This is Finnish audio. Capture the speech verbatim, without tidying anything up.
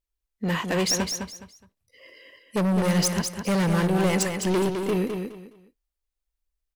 nähtävissä. Ja mun mielestä elämään yleensä liittyy